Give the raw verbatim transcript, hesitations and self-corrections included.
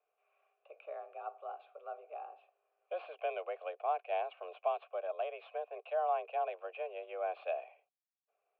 Take care and God bless. We love you guys. This has been the weekly podcast from Spotswood at Ladysmith in Caroline County, Virginia, U S A.